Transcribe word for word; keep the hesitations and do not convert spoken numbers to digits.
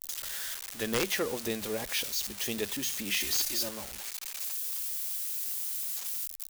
The nature of the interactions between the two species is unknown.